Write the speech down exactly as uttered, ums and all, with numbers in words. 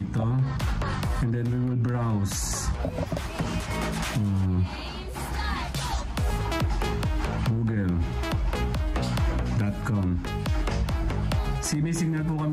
ito. And then we will browse. Hmm. Google dot com. Si missing na po kami.